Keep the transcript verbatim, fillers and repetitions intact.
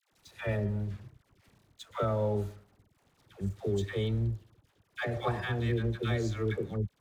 ten, twelve, and fourteen. They're quite handy in today's